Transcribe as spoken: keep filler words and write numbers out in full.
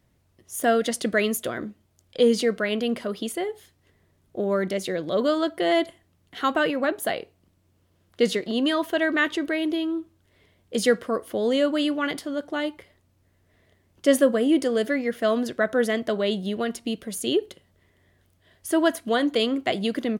So just to brainstorm, is your branding cohesive? Or does your logo look good? How about your website? Does your email footer match your branding? Is your portfolio what you want it to look like? Does the way you deliver your films represent the way you want to be perceived? So what's one thing that you could